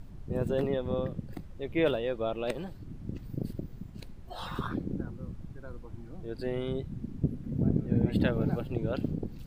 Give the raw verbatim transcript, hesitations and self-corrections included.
यहाँ चाहिँ नि अब यो के होला यो घरलाई हैन यो चाहिँ यो स्टाफहरु बस्ने घर